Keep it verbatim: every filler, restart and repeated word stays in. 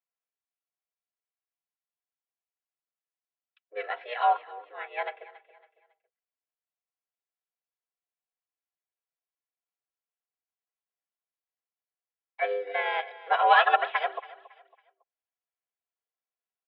بيبقى فيه اه حروف معينة كده. ال- لا هو أغلب الحاجات